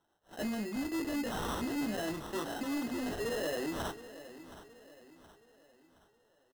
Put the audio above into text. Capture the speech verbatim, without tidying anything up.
And when we begin to see them for who he is,